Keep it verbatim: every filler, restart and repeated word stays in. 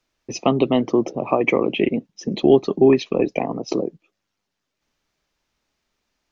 is fundamental to hydrology since water always flows down a slope.